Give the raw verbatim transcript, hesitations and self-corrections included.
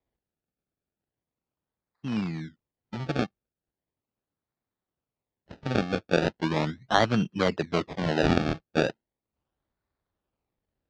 Hmm. Hold on. I haven't read the book in a while, but